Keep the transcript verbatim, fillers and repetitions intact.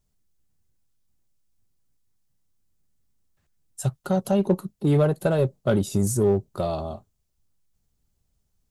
サッカー大国って言われたらやっぱり静岡